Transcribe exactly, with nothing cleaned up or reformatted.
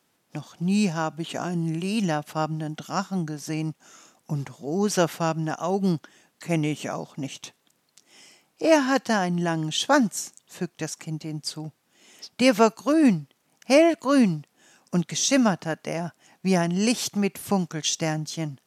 Noch nie habe ich einen lilafarbenen Drachen gesehen, und rosafarbene Augen kenne ich auch nicht. Er hatte einen langen Schwanz, fügt das Kind hinzu. Der war grün, hellgrün, und geschimmert hat er wie ein Licht mit Funkelsternchen.